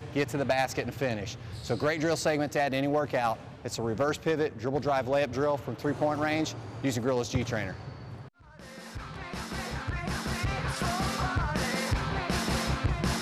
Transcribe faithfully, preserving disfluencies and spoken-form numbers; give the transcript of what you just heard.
get to the basket and finish. So great drill segment to add to any workout. It's a reverse pivot, dribble drive layup drill from three-point range using Gorillas G-Trainer.